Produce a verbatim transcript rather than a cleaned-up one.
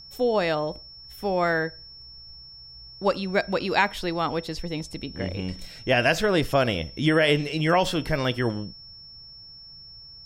foil for what you re- what you actually want, which is for things to be great. Mm-hmm. Yeah, that's really funny. You're right, and, and you're also kind of like you're